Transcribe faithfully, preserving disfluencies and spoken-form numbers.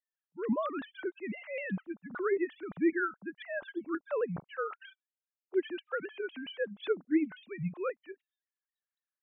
Romana shook his hand with the greatest of vigor the task of repelling the Turks, which his predecessors had so grievously neglected.